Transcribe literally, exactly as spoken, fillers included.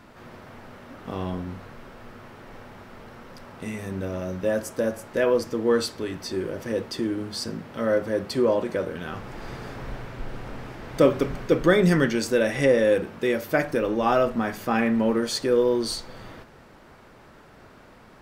Um, and uh, that's that's that was the worst bleed too. I've had two, or I've had two altogether now. The, the the brain hemorrhages that I had, they affected a lot of my fine motor skills.